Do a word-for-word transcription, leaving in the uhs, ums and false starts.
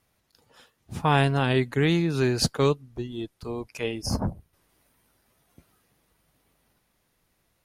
Fine, I agree this could be the case.